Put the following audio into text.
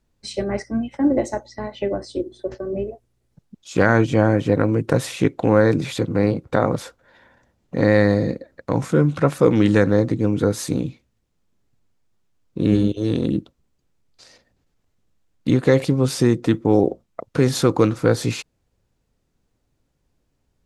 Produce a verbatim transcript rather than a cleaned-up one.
Assistia mais com minha família, sabe? Você já chegou a assistir com sua família? Já, já, geralmente assisti com eles também e tal. É, é um filme pra família, né? Digamos assim. Hum. E, e o que é que você, tipo, pensou quando foi assistir?